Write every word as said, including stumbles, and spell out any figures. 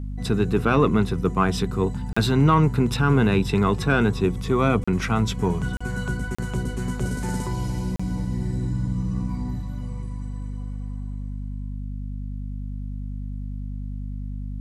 to the development of the bicycle as a non-contaminating alternative to urban transport.